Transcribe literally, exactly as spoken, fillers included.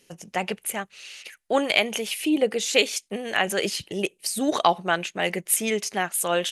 Also, da gibt's ja unendlich viele Geschichten. Also, ich le suche auch manchmal gezielt nach solchen